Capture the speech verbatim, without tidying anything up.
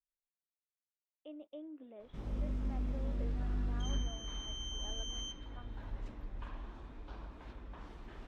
In English, this method is now known as the element function.